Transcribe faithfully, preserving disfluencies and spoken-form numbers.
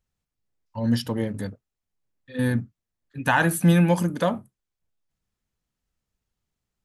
هو مش طبيعي بجد. آه، انت عارف مين المخرج بتاعه؟